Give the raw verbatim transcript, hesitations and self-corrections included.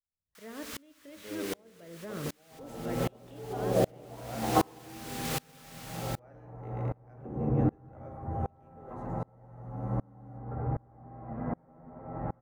रात में कृष्ण और बलराम उस बढ़ई के पास